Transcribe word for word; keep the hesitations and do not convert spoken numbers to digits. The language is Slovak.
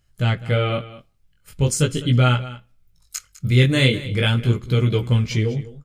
tak v podstate iba v jednej Grand Tour, ktorú dokončil,